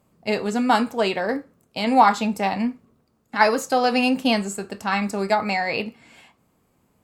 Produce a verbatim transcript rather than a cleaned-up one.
It was a month later in Washington. I was still living in Kansas at the time, so we got married.